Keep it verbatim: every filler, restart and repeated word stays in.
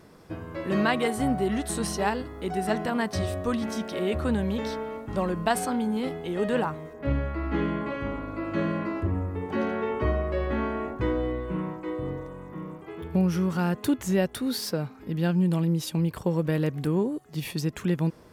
le magazine des luttes sociales et des alternatives politiques et économiques dans le bassin minier et au-delà. Bonjour à toutes et à tous et bienvenue dans l'émission Micro Rebelle Hebdo, diffusée tous les vendredis.